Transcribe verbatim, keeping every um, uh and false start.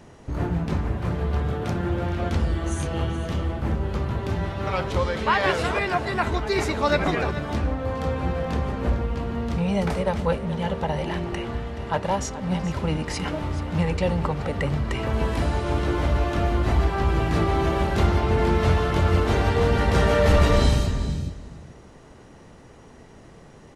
¡Van a saber lo que es la justicia, hijo de puta! Mi vida entera fue mirar para adelante. Atrás no es mi jurisdicción. Me declaro incompetente.